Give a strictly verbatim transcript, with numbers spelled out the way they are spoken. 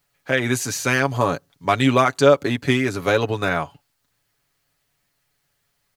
Hey, this is Sam Hunt. My new Locked Up E P is available now.